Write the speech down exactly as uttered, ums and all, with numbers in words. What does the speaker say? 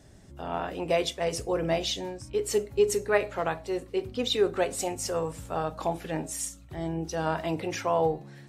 uh, engage-based automations. It's a, it's a great product. It, it gives you a great sense of uh, confidence and, uh, and control